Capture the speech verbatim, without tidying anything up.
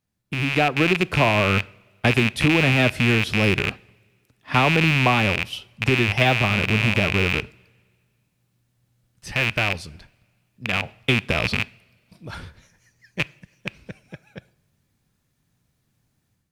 He got rid of the car, I think, two and a half years later. How many miles did it have on it when he got rid of it? ten thousand. No, eight thousand.